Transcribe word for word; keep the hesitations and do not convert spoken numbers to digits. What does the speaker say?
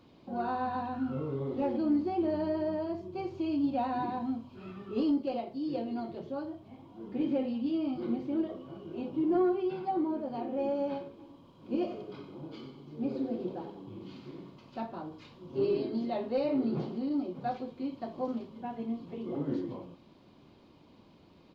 Las doncellas te seguirán. En que la tía me noto sola, crece bien, me sembra, et tu novia d'amor darrer, que me souhaite pas. Ça parle. Et ni l'Albert, ni l'une, et pas parce que ça comme pas venus prier.